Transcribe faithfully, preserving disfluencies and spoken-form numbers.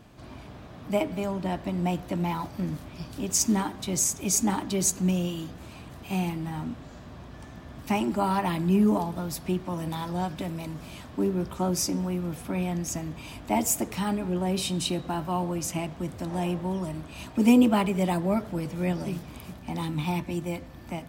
that build up and make the mountain. It's not just it's not just me. And um, thank God I knew all those people and I loved them and we were close and we were friends. And that's the kind of relationship I've always had with the label and with anybody that I work with, really. And I'm happy that, that